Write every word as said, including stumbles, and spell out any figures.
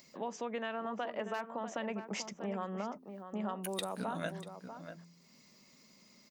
Volkswagen Arena'da Ezel konserine gitmiştik Nihan'la. Nihan, Buğra, ben.